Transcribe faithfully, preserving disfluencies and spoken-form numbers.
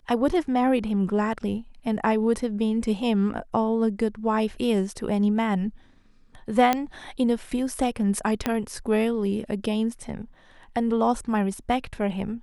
I would have married him gladly, and I would have been to him all a good wife is to any man. Then, in a few seconds, I turned squarely against him, and lost my respect for him,